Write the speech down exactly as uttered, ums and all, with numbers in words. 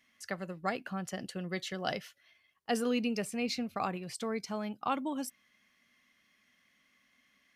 discover the right content to enrich your life. As a leading destination for audio storytelling, Audible has